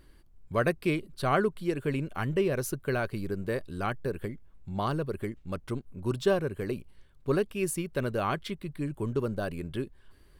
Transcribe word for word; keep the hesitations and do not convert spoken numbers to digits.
வடக்கே, சாளுக்கியர்களின் அண்டை அரசுக்களாக இருந்த லாட்டர்கள், மாலவர்கள் மற்றும் குர்ஜாரர்களை புலகேசி தனது ஆட்சிக்கு கீழ் கொண்டு வந்தார் என்று.